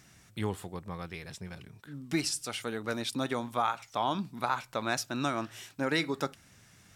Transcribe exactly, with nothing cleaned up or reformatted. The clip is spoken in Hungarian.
jól fogod magad érezni velünk. Biztos vagyok benne, és nagyon vártam, vártam ezt, mert nagyon, nagyon régóta